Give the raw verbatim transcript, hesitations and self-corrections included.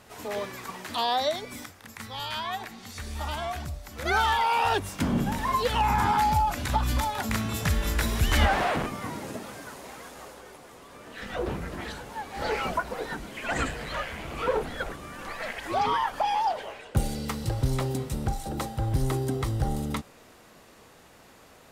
Und eins, zwei, drei, jetzt! Ja!